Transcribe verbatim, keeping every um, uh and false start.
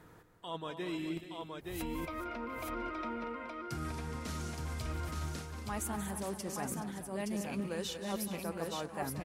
آماده ای؟ آماده ای؟ My son has autism. Learning English helps me talk about them.